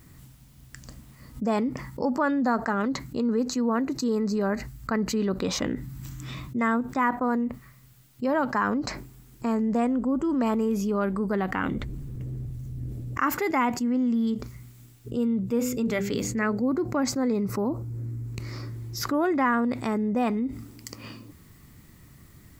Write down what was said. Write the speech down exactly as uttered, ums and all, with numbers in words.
Then open the account in which you want to change your country location. Now tap on your account and then go to manage your Google account. After that, you will lead in this interface. Now go to personal info, scroll down and then